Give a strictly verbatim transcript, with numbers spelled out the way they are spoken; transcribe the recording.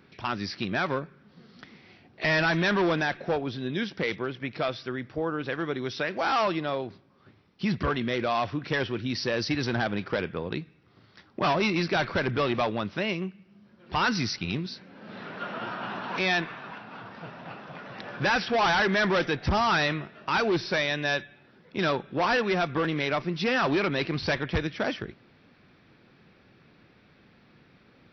Ponzi scheme ever. And I remember when that quote was in the newspapers because the reporters, everybody was saying, well, you know, he's Bernie Madoff. Who cares what he says? He doesn't have any credibility. Well, he, he's got credibility about one thing, Ponzi schemes. And that's why I remember at the time I was saying that, you know, why do we have Bernie Madoff in jail? We ought to make him Secretary of the Treasury.